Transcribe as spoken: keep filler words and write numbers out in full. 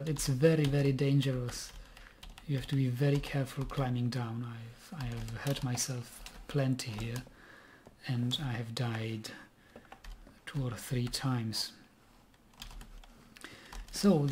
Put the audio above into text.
It's very, very dangerous. You have to be very careful climbing down. I've, I have hurt myself plenty here, and I have died two or three times. So